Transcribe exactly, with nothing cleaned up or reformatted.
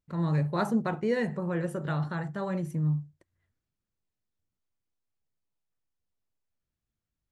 Como que jugás un partido y después volvés a trabajar. Está buenísimo.